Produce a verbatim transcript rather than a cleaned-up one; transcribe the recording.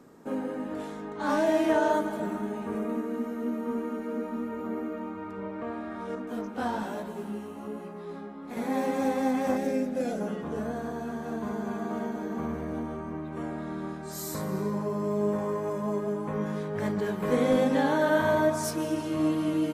I offer you the body and the blood, soul and divinity.